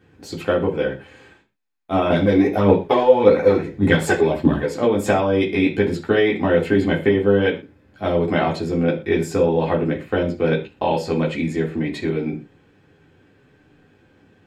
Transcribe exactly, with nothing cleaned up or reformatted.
subscribe over there. Uh, and then, oh, oh, uh, we got a second left from Marcus. Oh, and Sally, eight bit is great. Mario three is my favorite. Uh, with my autism, it is still a little hard to make friends, but also much easier for me too. And